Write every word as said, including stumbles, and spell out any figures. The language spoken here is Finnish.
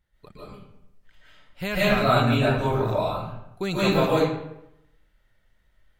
Herran minä turvaan. Kuinka voi...